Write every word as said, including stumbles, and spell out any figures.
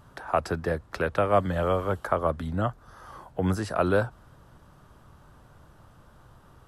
hatte der Kletterer mehrere Karabiner, um sich alle